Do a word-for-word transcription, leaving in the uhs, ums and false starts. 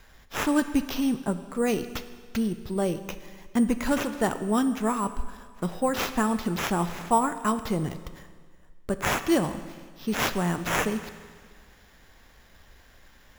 So it became a great, deep lake, and because of that one drop, the horse found himself far out in it. But still he swam safe.